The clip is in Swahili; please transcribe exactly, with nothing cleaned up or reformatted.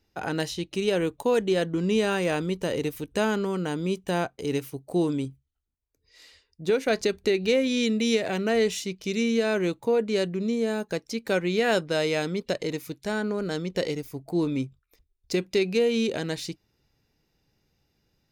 anashikilia rekodi ya dunia ya mita elfu tano na mita elfu kumi. Joshua Cheptegei ndiye anayeshikilia rekodi ya dunia katika riadha ya mita elfu tano na mita elfu kumi. Cheptegei anashikilia